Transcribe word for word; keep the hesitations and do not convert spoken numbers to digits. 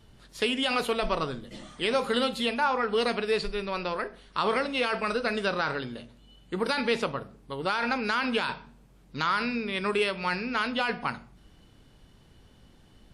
செய்தி அங்கே சொல்லப்படுறதில்லை. ஏதோ கிளிநொச்சி என்றால் அவர்கள் வேற பிரதேசத்திலிருந்து வந்தவர்கள், அவர்களும் யாழ்ப்பாணத்துக்கு தண்ணி தர்றார்கள் இல்லை, இப்படித்தான் பேசப்படுது. இப்போ உதாரணம், நான் யார், நான் என்னுடைய மண், நான் யாழ்ப்பாணம்.